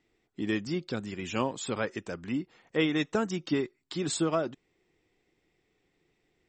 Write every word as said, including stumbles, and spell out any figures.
Il est dit qu'un dirigeant serait établi et il est indiqué qu'il sera